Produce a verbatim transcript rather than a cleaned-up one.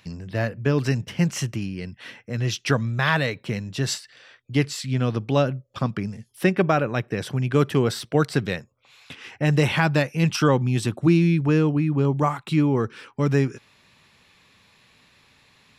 that builds intensity and, and is dramatic and just gets, you know, the blood pumping. Think about it like this. When you go to a sports event and they have that intro music, we will, we will rock you, or, or they,